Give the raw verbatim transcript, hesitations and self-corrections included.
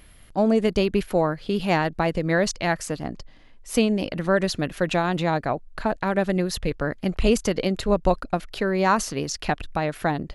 Only the day before he had, by the merest accident, seen the advertisement for John Jago cut out of a newspaper and pasted into a book of curiosities kept by a friend.